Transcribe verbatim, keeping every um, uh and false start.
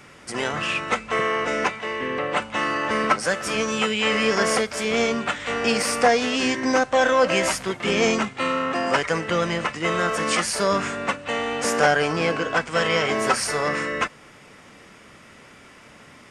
За тенью явилась тень, и стоит на пороге ступень. В этом доме в двенадцать часов старый негр отворяет засов.